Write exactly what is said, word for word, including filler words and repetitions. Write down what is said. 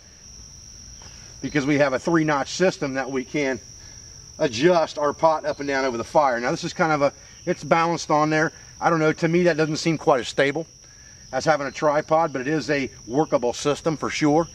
because we have a three notch system that we can adjust our pot up and down over the fire. Now this is kind of a, it's balanced on there. I don't know, to me that doesn't seem quite as stable as having a tripod, but it is a workable system for sure.